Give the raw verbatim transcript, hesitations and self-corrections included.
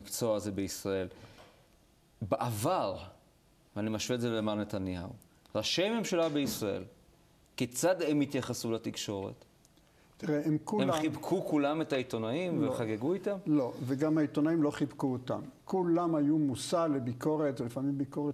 המקצוע הזה בישראל. בעבר, ואני משווה את זה למר נתניהו, ראשי ממשלה בישראל, כיצד הם התייחסו לתקשורת? תראה, הם כולם... הם חיבקו כולם את העיתונאים לא, וחגגו איתם? לא, וגם העיתונאים לא חיבקו אותם. כולם היו מושא לביקורת, ולפעמים ביקורת